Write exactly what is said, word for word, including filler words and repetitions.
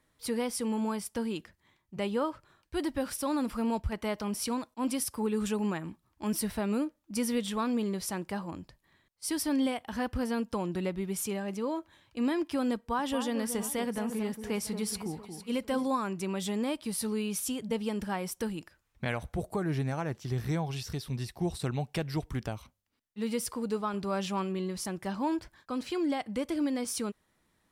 Serait ce moment historique. D'ailleurs, peu de personnes ont vraiment prêté attention au discours le jour même, en ce fameux dix-huit juin mille neuf cent quarante. Ce sont les représentants de la B B C Radio, et même qu'on n'a pas jugé nécessaire d'enregistrer ce discours. Il était loin d'imaginer que celui-ci deviendra historique. Mais alors pourquoi le général a-t-il réenregistré son discours seulement quatre jours plus tard ? Le discours du vingt-deux juin mille neuf cent quarante confirme la détermination